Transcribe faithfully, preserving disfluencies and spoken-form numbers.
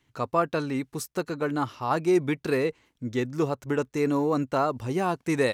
ಕಪಾಟಲ್ಲಿ ಪುಸ್ತಕಗಳ್ನ ಹಾಗೇ ಬಿಟ್ರೆ ಗೆದ್ಲು ಹತ್ಬಿಡತ್ತೇನೋ ಅಂತ ಭಯ ಆಗ್ತಿದೆ.